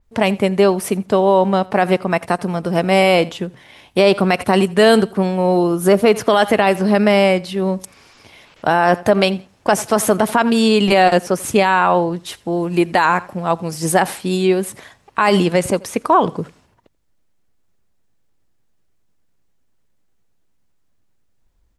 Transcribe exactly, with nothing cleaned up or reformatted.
para entender o sintoma, para ver como é que tá tomando o remédio, e aí como é que tá lidando com os efeitos colaterais do remédio, ah, também com a situação da família, social, tipo, lidar com alguns desafios. Ali vai ser o psicólogo.